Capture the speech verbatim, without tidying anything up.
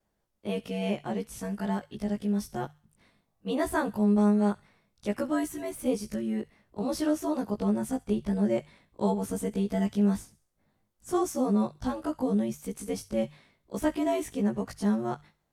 エーケーエー アルチさんからいただきました。皆さんこんばんは。逆ボイスメッセージという面白そうなことをなさっていたので応募させていただきます。曹操の短歌講の一節でして、お酒大好きな僕ちゃんは